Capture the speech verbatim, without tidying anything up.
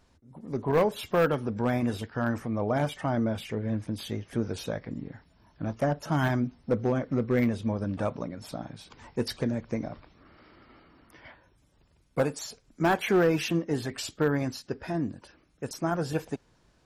The growth spurt of the brain is occurring from the last trimester of infancy through the second year. And at that time, the, bl- the brain is more than doubling in size. It's connecting up. But its maturation is experience dependent. It's not as if the